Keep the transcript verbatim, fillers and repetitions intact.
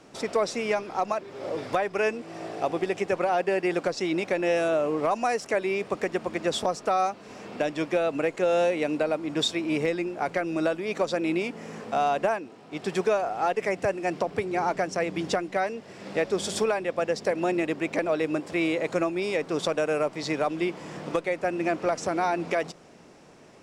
Situasi yang amat vibrant apabila kita berada di lokasi ini kerana ramai sekali pekerja-pekerja swasta dan juga mereka yang dalam industri e-hailing akan melalui kawasan ini, dan itu juga ada kaitan dengan topik yang akan saya bincangkan, iaitu susulan daripada statement yang diberikan oleh Menteri Ekonomi iaitu Saudara Rafizi Ramli berkaitan dengan pelaksanaan gaji.